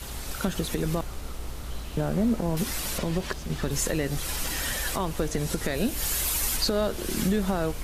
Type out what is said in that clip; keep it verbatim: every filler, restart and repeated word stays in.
Kanskje du spiller barnehagen og, og voksenforestilling, eller annen forestilling på kvelden. Så du har jo